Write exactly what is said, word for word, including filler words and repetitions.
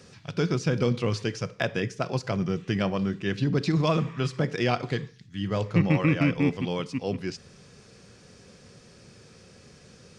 I thought you would say don't throw sticks at ethics. That was kind of the thing I wanted to give you. But you want to respect A I. Okay, we welcome our A I overlords, obviously.